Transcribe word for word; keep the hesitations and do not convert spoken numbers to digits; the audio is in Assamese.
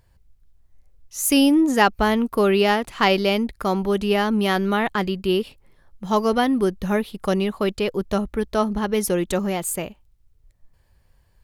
চীন, Japan, Korea, Thailand, Cambodia, Myanmar আদি দেশ ভগৱান বুদ্ধৰ শিকনিৰ সৈতে ওতঃপ্ৰোতঃভাৱে জড়িত হৈ আছে।